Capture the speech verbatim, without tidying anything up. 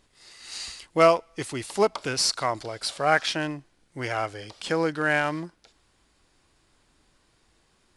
Well, if we flip this complex fraction, we have a kilogram